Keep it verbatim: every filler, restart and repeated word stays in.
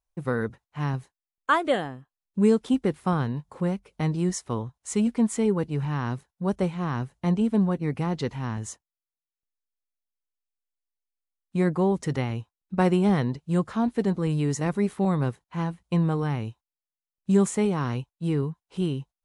Verb, have. Either. We'll keep it fun, quick, and useful, so you can say what you have, what they have, and even what your gadget has. Your goal today. By the end, you'll confidently use every form of have in Malay. You'll say I, you, he,